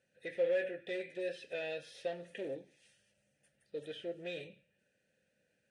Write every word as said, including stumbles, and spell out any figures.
If I were to take this as sum two, so this would mean